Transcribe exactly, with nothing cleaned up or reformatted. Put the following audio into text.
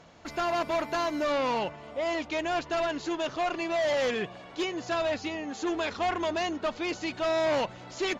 Estaba aportando, el que no estaba en su mejor nivel, quién sabe si en su mejor momento físico, sí